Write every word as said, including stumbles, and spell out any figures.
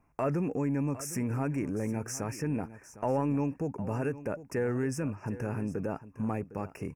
ꯑꯗꯨꯝ ꯑꯣꯏꯅꯃꯛ ꯁꯤꯡꯍꯒꯤ ꯂꯩꯉꯥꯛ ꯁꯥꯁꯟꯅ ꯑꯋꯥꯡ ꯅꯣꯡꯄꯣꯛ ꯚꯥꯔꯠꯇ ꯇꯦꯔꯣꯔꯤꯖꯝ ꯍꯟꯊꯍꯟꯕꯗ ꯃꯥꯏ ꯄꯥꯛꯈꯤ꯫